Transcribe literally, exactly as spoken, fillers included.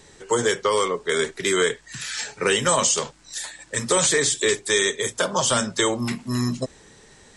después de todo lo que describe Reynoso. Entonces, este, estamos ante un, un